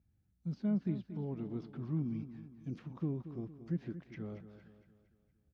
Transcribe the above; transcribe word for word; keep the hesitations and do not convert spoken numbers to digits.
The southeast border with Kurume in Fukuoka Prefecture